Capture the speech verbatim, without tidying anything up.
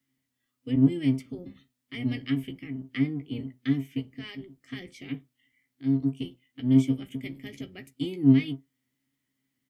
When we went home, I am an African, and in African culture, um, okay, I'm not sure of African culture, but in my